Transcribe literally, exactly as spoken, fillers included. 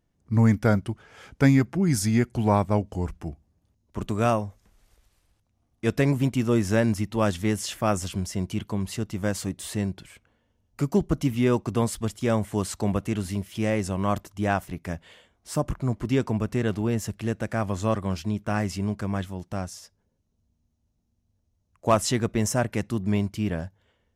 No entanto, tem a poesia colada ao corpo. Portugal, eu tenho vinte e dois anos e tu às vezes fazes-me sentir como se eu tivesse oitocentos. Que culpa tive eu que Dom Sebastião fosse combater os infiéis ao norte de África, só porque não podia combater a doença que lhe atacava os órgãos genitais e nunca mais voltasse? Quase chego a pensar que é tudo mentira,